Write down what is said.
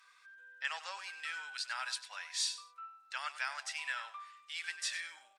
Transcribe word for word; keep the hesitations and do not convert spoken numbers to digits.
And although he knew it was not his place, Don Valentino, even to